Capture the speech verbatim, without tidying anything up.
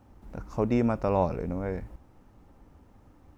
แต่เขาดีมาตลอดเลยนะเว้ย